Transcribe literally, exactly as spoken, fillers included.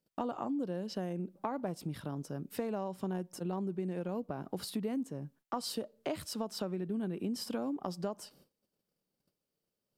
Alle anderen zijn arbeidsmigranten, veelal vanuit landen binnen Europa of studenten. Als je echt wat zou willen doen aan de instroom, als dat